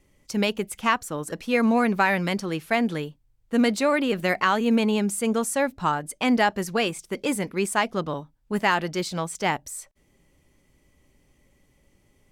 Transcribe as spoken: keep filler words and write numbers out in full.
To make its capsules appear more environmentally friendly, the majority of their aluminium single-serve pods end up as waste that isn't recyclable, without additional steps.